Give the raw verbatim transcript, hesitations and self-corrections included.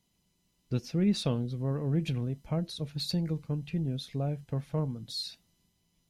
The three songs were originally parts of a single continuous live performance.